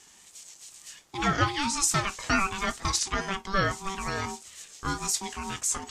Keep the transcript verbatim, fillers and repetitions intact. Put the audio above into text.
You know, I use a set of code and I posted on my blog later on, or this week or next sometime.